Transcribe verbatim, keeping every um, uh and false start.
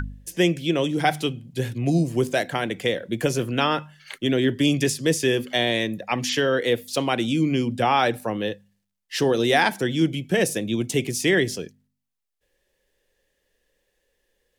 think, you know, you have to move with that kind of care, because if not, you know, you're being dismissive. And I'm sure if somebody you knew died from it shortly after, you would be pissed and you would take it seriously.